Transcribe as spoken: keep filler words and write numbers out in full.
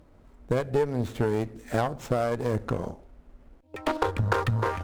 that demonstrate outside echo.